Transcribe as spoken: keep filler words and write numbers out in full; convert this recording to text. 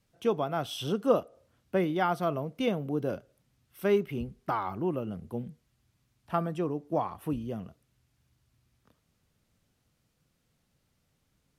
就把那十个被押沙龙玷污的妃嫔打入了冷宫，他们就如寡妇一样了。